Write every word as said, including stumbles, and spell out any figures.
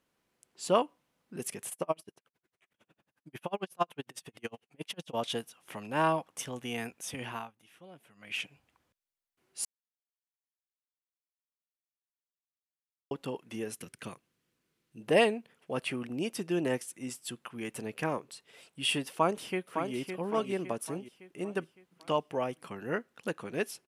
So, let's get started. Before we start with this video, make sure to watch it from now till the end so you have the full information. AutoDS dot com. Then, what you need to do next is to create an account. You should find here create or login button in the top right corner, click on it,